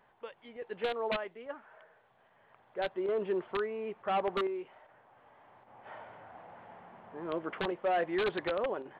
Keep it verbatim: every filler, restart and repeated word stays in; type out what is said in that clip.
But you get the general idea. Got the engine free probably you know, over twenty-five years ago, and